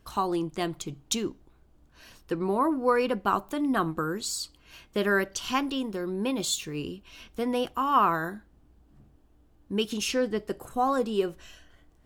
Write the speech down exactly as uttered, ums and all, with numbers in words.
calling them to do. They're more worried about the numbers that are attending their ministry than they are making sure that the quality of